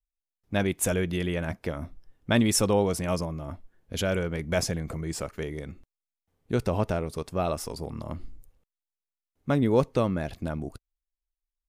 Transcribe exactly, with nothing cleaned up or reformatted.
Ne viccelődjél ilyenekkel. Menj vissza dolgozni azonnal, és erről még beszélünk a műszak végén. Jött a határozott válasz azonnal. Megnyugodtam, mert nem buktam.